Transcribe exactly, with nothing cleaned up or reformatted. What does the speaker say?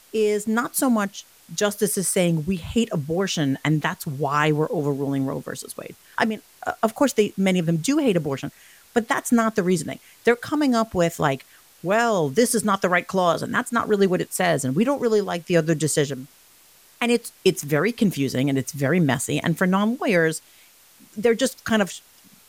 is not so much justices saying we hate abortion and that's why we're overruling Roe versus Wade. I mean, of course, they many of them do hate abortion, but that's not the reasoning. They're coming up with like, well, this is not the right clause and that's not really what it says. And we don't really like the other decision. And it's it's very confusing and it's very messy. And for non-lawyers, they're just kind of